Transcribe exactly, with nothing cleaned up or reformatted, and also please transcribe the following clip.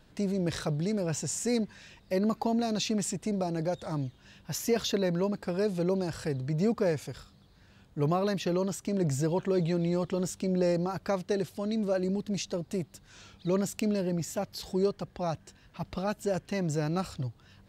אקטיביים, מחבלים, מרססים, אין מקום לאנשים מסיתים בהנהגת עם. השיח שלהם לא מקרב ולא מאחד, בדיוק ההפך. לומר להם שלא נסכים לגזרות לא הגיוניות, לא נסכים למעקב טלפונים ואלימות משטרתית, לא נסכים לרמיסת זכויות הפרט. הפרט זה אתם, זה אנחנו.